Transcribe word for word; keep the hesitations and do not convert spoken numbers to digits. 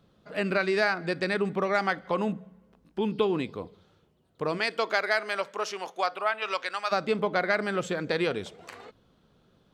en realidad de tener un programa con un punto único. Prometo cargarme en los próximos cuatro años lo que no me da tiempo cargarme en los anteriores.